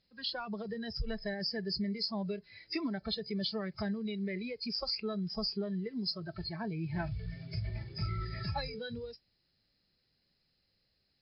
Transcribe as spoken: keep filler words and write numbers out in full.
بالشعب غدا الثلاثاء السادس من ديسمبر في مناقشة مشروع قانون المالية فصلا فصلا للمصادقة عليها. أيضا